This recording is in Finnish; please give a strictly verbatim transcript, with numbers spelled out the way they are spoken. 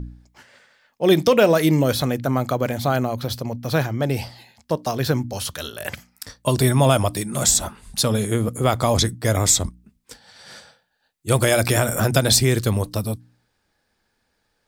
Olin todella innoissani tämän kaverin sainauksesta, mutta sehän meni totaalisen poskelleen. Oltiin molemmat innoissa. Se oli hyvä, hyvä kausi kerhossa, jonka jälkeen hän, hän tänne siirtyi, mutta tot,